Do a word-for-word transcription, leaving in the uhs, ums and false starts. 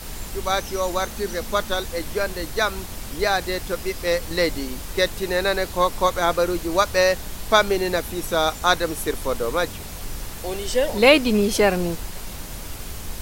tubaki o wartirde potal e jonde jam yaade to ɓiɓɓe leydi. Kettinenane ko hokkoɓe habaruji woɓɓe pammini Nafisa Adam Sirfodo majju. Leydi Niger ni